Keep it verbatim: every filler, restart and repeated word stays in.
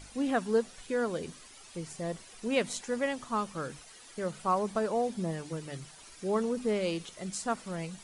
"We have lived purely," they said. "We have striven and conquered." They were followed by old men and women, worn with age and suffering,